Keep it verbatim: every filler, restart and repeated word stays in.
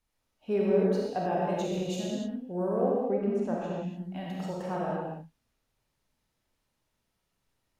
He wrote about education, rural reconstruction, and Kolkata.